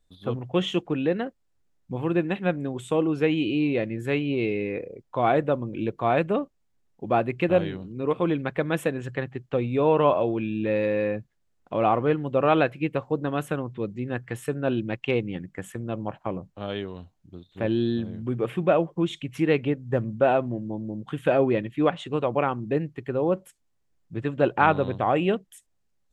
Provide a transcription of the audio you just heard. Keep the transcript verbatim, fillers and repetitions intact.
بالظبط. فبنخش كلنا. المفروض ان احنا بنوصله زي ايه يعني، زي قاعدة من لقاعدة، وبعد كده ايوه. نروحوا للمكان، مثلا اذا كانت الطيارة او ال او العربية المدرعة اللي هتيجي تاخدنا مثلا وتودينا، تكسبنا المكان يعني، تكسبنا المرحلة. ايوه بالظبط. ايوه. فبيبقى فيه بقى وحوش كتيرة جدا بقى، م- م- مخيفة قوي يعني. في وحش كده عبارة عن بنت كدهوت، بتفضل قاعدة اه. بتعيط،